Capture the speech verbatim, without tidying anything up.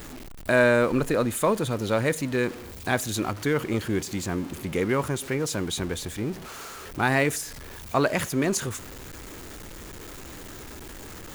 Uh, omdat hij al die foto's had en zo, heeft hij de... Hij heeft dus een acteur ingehuurd die, zijn, die Gabriel gaan springen. Dat is zijn, zijn beste vriend. Maar hij heeft alle echte mensen gevonden.